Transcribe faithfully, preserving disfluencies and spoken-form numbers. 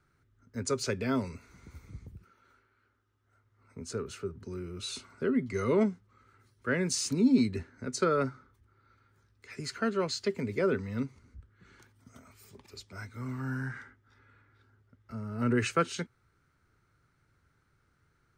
And it's upside down. I said it was for the Blues. There we go. Brandon Sneed. That's a... God, these cards are all sticking together, man. I'll flip this back over. Uh, Andrei Svechnik.